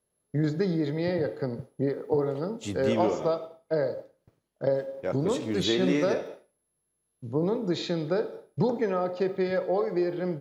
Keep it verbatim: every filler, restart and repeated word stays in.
yüzde yirmiye yakın bir oranın ciddi e, bir asla oran. Evet. E, bunun dışında bunun dışında bugün A K P'ye oy veririm